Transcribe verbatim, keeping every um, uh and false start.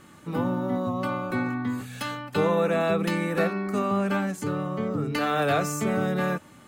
amor, por abrir el corazón a la sana.